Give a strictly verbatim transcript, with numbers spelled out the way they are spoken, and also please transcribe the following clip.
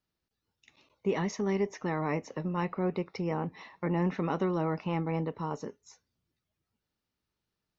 The isolated sclerites of Microdictyon are known from other Lower Cambrian deposits.